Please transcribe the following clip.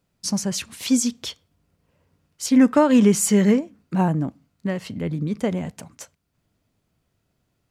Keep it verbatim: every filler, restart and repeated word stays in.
sensation physique. Si le corps il est serré, bah non, la, la limite elle est atteinte.